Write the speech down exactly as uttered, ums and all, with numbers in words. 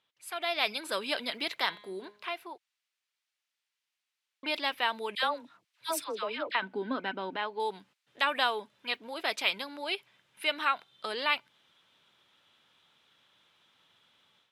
Sau đây là những dấu hiệu nhận biết cảm cúm, thai phụ. Đặc biệt là vào mùa đông, một số dấu hiệu cảm cúm ở bà bầu bao gồm đau đầu, nghẹt mũi và chảy nước mũi, viêm họng, ớn lạnh.